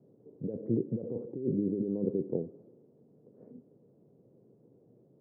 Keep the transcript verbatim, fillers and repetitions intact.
d'apporter des éléments de réponse.